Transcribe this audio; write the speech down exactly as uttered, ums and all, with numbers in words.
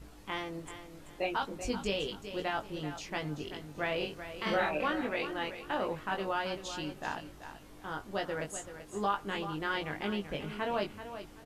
and Thank up you. to date without being trendy, right? And right. wondering like, oh, how do I achieve that? Uh, whether it's lot ninety-nine or anything, how do I